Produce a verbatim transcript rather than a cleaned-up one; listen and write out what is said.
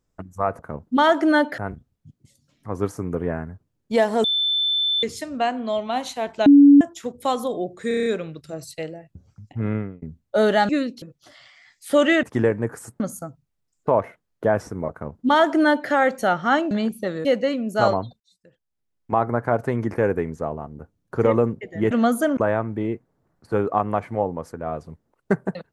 Zaten Magna Carta. sen hazırsındır yani. Ya hazırlaşım, ben normal şartlarda çok fazla okuyorum bu tarz şeyler. Hmm. Öğrenci ülkem. Soruyorum Etkilerini kısıt mısın? sor. Gelsin bakalım. Magna Carta hangi seviyor? Türkiye'de Tamam. imzalanmıştır. Magna Carta İngiltere'de imzalandı. Tebrik Kralın ederim. Hazır mısın? yetkileyen bir söz anlaşma olması lazım.